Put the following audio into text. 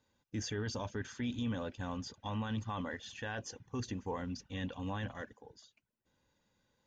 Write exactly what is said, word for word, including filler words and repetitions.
The service offered free email accounts, online commerce, chats, posting forums, and online articles.